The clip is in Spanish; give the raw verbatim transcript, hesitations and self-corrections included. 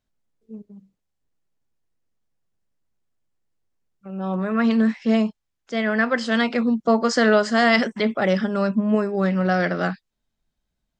No, me imagino es que tener una persona que es un poco celosa de, de pareja no es muy bueno, la verdad.